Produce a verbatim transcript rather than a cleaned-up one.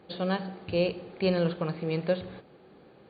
personas que tienen los conocimientos